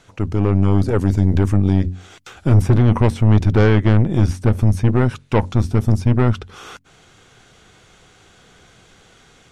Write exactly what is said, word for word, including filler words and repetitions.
Doctor Biller knows everything differently. And sitting across from me today again is Stefan Siebrecht, Doctor Stefan Siebrecht.